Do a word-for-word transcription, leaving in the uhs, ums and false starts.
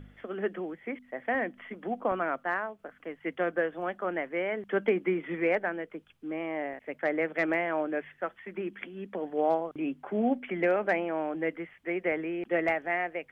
sur le dossier. Ça fait un petit bout qu'on en parle parce que c'est un besoin qu'on avait. Tout est désuet dans notre équipement. Fait qu'il fallait vraiment, on a sorti des prix pour voir les coûts. Puis là, ben, on a décidé d'aller de l'avant avec